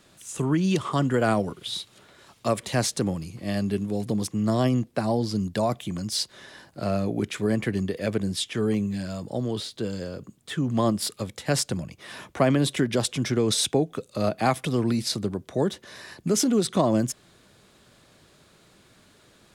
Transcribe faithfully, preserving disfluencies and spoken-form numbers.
three hundred hours of testimony and involved almost nine thousand documents, uh, which were entered into evidence during uh, almost uh, two months of testimony. Prime Minister Justin Trudeau spoke uh, after the release of the report. Listen to his comments.